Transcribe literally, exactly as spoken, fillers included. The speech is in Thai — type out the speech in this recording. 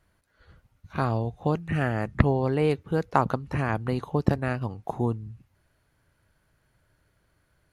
เขาค้นหาโทรเลขเพื่อตอบคำถามในโฆษณาของคุณ